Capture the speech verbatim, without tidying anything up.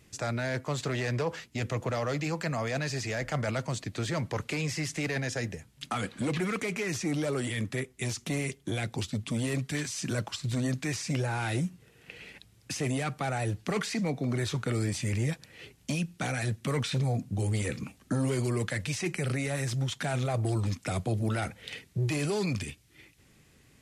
Están eh, construyendo y el procurador hoy dijo que no había necesidad de cambiar la Constitución. ¿Por qué insistir en esa idea? A ver, lo primero que hay que decirle al oyente es que la constituyente, la constituyente si la hay, sería para el próximo Congreso que lo decidiría y para el próximo gobierno. Luego, lo que aquí se querría es buscar la voluntad popular. ¿De dónde?